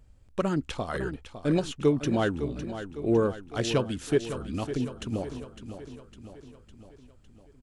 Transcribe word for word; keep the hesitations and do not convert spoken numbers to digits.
But I'm tired. I must go to my room, or I shall be fit for nothing tomorrow.